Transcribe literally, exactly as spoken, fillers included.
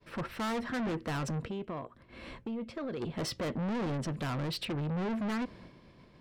for five hundred thousand people. The utility has spent millions of dollars to remove night.